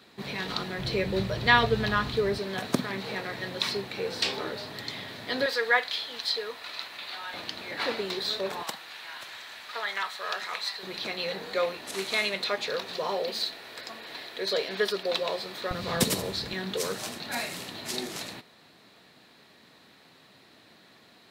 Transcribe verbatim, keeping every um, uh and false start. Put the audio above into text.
pan on their table, but now the binoculars and the frying pan are in the suitcase of ours. And there's a red key too. Could be useful. Probably not for our house because we can't even go. We can't even touch our walls. There's like invisible walls in front of our walls and door.